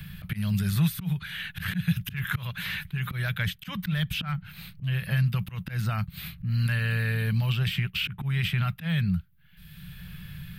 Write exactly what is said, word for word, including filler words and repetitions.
pieniądze z zusu, tylko, tylko jakaś ciut lepsza endoproteza może się szykuje się na ten